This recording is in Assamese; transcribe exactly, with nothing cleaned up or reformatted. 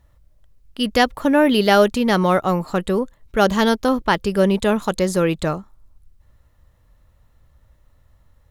কিতাপখনৰ লীলাৱতী নামৰ অংশটো প্ৰধানতঃ পাটীগণিতৰ সতে জড়িত